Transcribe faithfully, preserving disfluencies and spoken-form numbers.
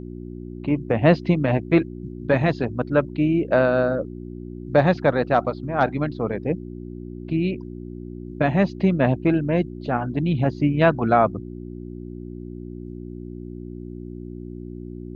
कि बहस थी महफिल। बहस मतलब कि अ, बहस कर रहे थे आपस में, आर्ग्यूमेंट्स हो रहे थे कि बहस थी महफिल में चांदनी हंसी या गुलाब।